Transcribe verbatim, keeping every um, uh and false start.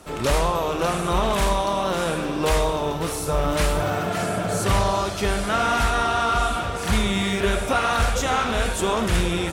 لا لنا الله حسین ساکنم زیر پرچم تو می